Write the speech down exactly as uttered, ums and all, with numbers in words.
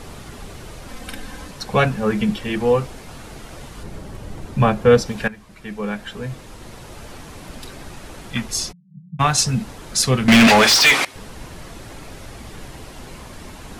It's quite an elegant keyboard. My first mechanical keyboard actually. It's nice and sort of minimalistic.